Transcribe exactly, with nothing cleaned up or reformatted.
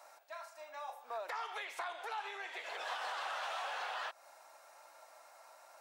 Dustin Hoffman. Don't be so bloody ridiculous!